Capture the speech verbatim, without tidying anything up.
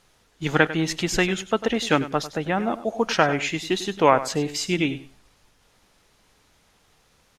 Европейский союз потрясен постоянно ухудшающейся ситуацией в Сирии.